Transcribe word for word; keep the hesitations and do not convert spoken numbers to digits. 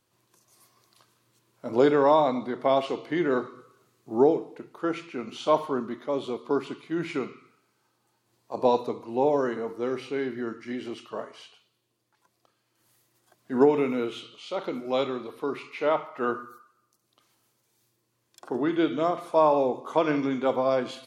And later on, the Apostle Peter wrote to Christians suffering because of persecution about the glory of their Savior, Jesus Christ. He wrote in his second letter, the first chapter, "For we did not follow cunningly devised